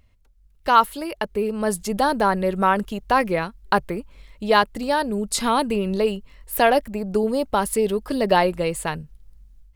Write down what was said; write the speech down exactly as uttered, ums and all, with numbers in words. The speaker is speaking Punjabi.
ਕਾਫ਼ਲੇ ਅਤੇ ਮਸਜਿਦਾਂ ਦਾ ਨਿਰਮਾਣ ਕੀਤਾ ਗਿਆ ਅਤੇ ਯਾਤਰੀਆਂ ਨੂੰ ਛਾਂ ਦੇਣ ਲਈ ਸੜਕ ਦੇ ਦੋਵੇਂ ਪਾਸੇ ਰੁੱਖ ਲਗਾਏ ਗਏ ਸਨ।